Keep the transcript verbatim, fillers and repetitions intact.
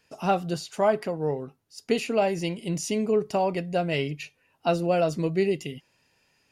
have the striker role, specializing in single target damage as well as mobility.